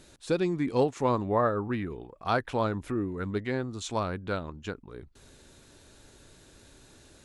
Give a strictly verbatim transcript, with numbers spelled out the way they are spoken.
Setting the Ultron wire reel, I climbed through and began to slide down gently.